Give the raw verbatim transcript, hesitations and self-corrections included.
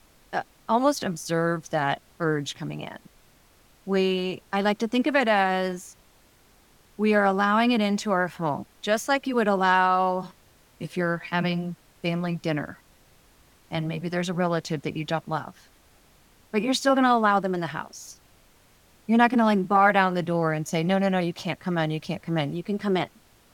uh, almost observe that urge coming in. We, I like to think of it as we are allowing it into our home, just like you would allow if you're having family dinner and maybe there's a relative that you don't love, but you're still going to allow them in the house. You're not going to like bar down the door and say, no, no, no, you can't come in. You can't come in. You can come in.